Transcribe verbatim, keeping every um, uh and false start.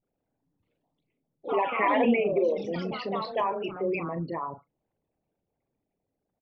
La carne e gli organi sono stati poi mangiati.